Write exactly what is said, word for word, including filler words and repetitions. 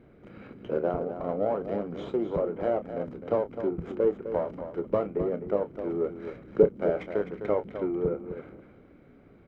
that I, I wanted him to see what had happened and to talk to the State Department, to Bundy, and talk to uh, Goodpaster, and to talk to uh,